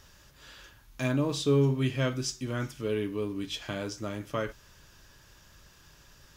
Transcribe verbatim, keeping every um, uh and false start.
And also we have this event variable which has nine five